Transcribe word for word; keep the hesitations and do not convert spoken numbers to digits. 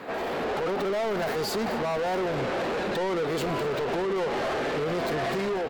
Por otro lado, en la G E S I C va a haber un, todo lo que es un protocolo y un instructivo